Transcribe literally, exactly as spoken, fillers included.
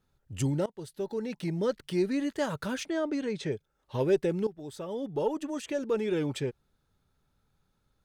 જૂના પુસ્તકોની કિંમત કેવી રીતે આકાશને આંબી રહી છે! હવે તેમનું પોસાવું બહુ જ મુશ્કેલ બની રહ્યું છે.